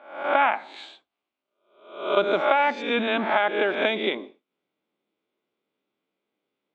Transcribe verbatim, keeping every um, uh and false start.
facts. But the facts didn't impact their thinking.